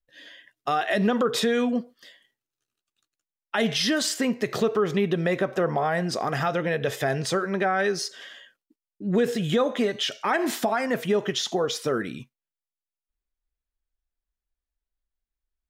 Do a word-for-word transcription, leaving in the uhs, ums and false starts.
Uh, and number two, I just think the Clippers need to make up their minds on how they're going to defend certain guys. With Jokic, I'm fine if Jokic scores thirty.